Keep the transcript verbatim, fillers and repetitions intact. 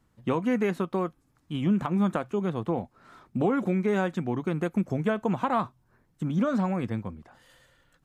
여기에 대해서 또 이 윤 당선자 쪽에서도 뭘 공개해야 할지 모르겠는데 그럼 공개할 거면 하라. 지금 이런 상황이 된 겁니다.